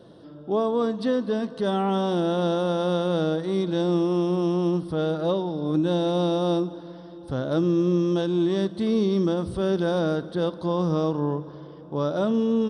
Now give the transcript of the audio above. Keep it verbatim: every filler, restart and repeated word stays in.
ووجدك عائلا فأغنى فأما اليتيم فلا تقهر وأما